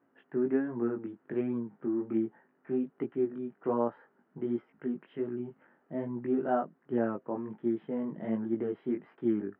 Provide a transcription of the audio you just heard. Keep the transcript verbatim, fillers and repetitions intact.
Students will be trained to be critically cross-descriptionally and build up their communication and leadership skills.